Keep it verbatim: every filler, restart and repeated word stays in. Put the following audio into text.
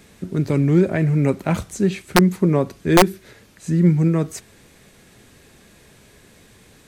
unter null einhundertachtzig fünfhundertelf siebenhundert